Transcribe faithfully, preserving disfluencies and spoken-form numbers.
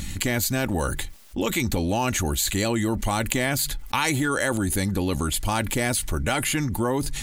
Podcast Network. Looking to launch or scale your podcast? I Hear Everything delivers podcast production, growth,